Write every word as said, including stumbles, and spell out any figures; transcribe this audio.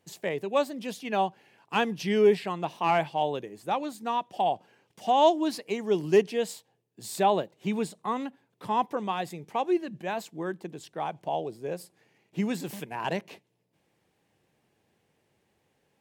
his faith. It wasn't just, you know, I'm Jewish on the high holidays. That was not Paul. Paul was a religious zealot. He was uncompromising. Probably the best word to describe Paul was this. He was a fanatic.